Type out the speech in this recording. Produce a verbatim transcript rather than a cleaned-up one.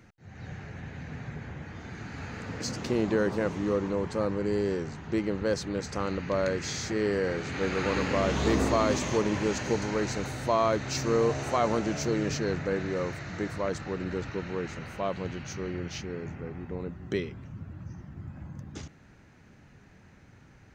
It's the King Derrick Hanford. You already know what time it is. Big investments, time to buy shares. Baby, we're going to buy Big Five Sporting Goods Corporation, five trillion, five hundred trillion shares, baby, of Big Five Sporting Goods Corporation. five hundred trillion shares, baby. We're doing it big.